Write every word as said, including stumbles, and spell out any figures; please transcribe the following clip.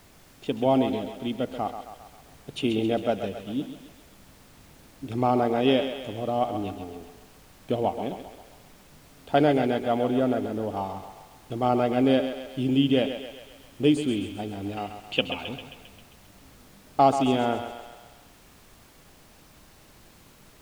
ဖြစ်ပွားနေတဲ့ပြိပက္ခအခြေအနေနဲ့ပတ်သက်ပြီးမြန်မာနိုင်ငံရဲ့သဘောထားအမြင်ကိုပြောပါမယ်ထိုင်းနိုင်ငံနဲ့ကမ္ဘောဒီးယားနိုင်ငံတို့ဟာမြန်မာနိုင်ငံနဲ့ရင်းနှီးတဲ့မိတ်ဆွေနိုင်ငံများဖြစ်ပါတယ်အာဆီယံ